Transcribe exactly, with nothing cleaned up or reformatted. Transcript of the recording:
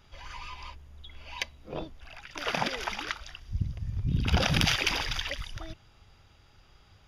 Three, two, two.